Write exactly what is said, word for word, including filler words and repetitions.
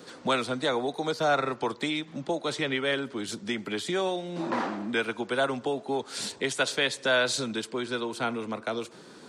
Bueno, Santiago, vou comezar por ti un pouco así a nivel pois, de impresión, de recuperar un pouco estas festas despois de dous anos marcados